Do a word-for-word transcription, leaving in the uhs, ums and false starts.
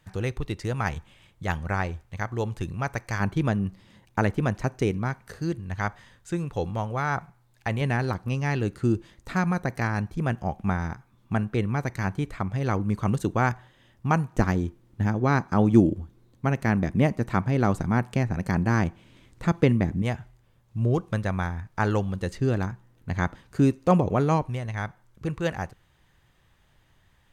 ตัวเลขผู้ติดเชื้อใหม่อย่างไรนะครับรวมถึงมาตรการที่มันอะไรที่มันชัดเจนมากขึ้นนะครับซึ่งผมมองว่าอันนี้นะหลักง่ายๆเลยคือถ้ามาตรการที่มันออกมามันเป็นมาตรการที่ทำให้เรามีความรู้สึกว่ามั่นใจนะฮะว่าเอาอยู่มาตรการแบบนี้จะทำให้เราสามารถแก้สถานการณ์ได้ถ้าเป็นแบบนี้มูดมันจะมาอารมณ์มันจะเชื่อละนะครับคือต้องบอกว่ารอบนี้นะครับเพื่อนๆอาจจะ